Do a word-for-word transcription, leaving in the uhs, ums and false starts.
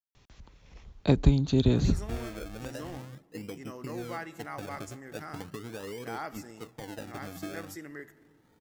Это интерес.